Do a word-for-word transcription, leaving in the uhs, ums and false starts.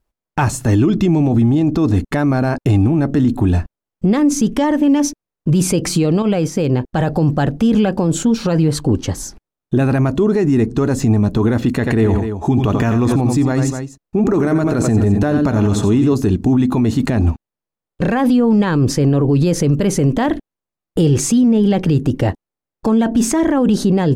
hasta el último movimiento de cámara en una película. Nancy Cárdenas diseccionó la escena para compartirla con sus radioescuchas. La dramaturga y directora cinematográfica creó, junto a Carlos Monsiváis, un programa trascendental para los oídos del público mexicano. Radio UNAM se enorgullece en presentar El cine y la crítica, con la pizarra original